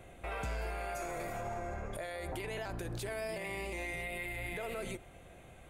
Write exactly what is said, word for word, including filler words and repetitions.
Hey, get it out the drain. Don't know you